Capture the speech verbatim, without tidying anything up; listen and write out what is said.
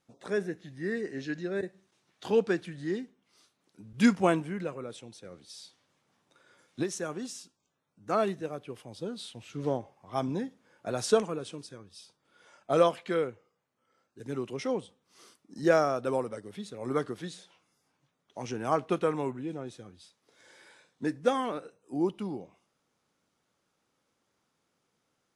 très étudié, et je dirais trop étudié, du point de vue de la relation de service. Les services, dans la littérature française, sont souvent ramenés à la seule relation de service. Alors qu'il y a bien d'autres choses. Il y a d'abord le back-office. Alors le back-office, en général, totalement oublié dans les services. Mais dans ou autour